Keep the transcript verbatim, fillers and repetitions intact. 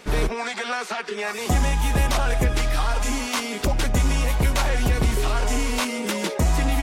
ਤੇ ਹੁਣ ਗੱਲਾਂ ਸਾਡੀਆਂ ਨਹੀਂ ਜਿਵੇਂ ਕਿਦੇ ਨਾਲ ਗੱਡੀ ਖਾਦੀ ਠੁੱਕ ਜਿੰਨੀ ਇੱਕ ਵੈਰੀਆਂ ਦੀ ਸਾਡੀ